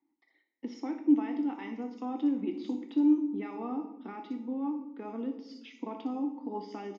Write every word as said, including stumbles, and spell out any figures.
Es folgten weitere Einsatzorte wie Zutphen, Jauer, Ratibor, Görlitz, Sprottau, Großsalzach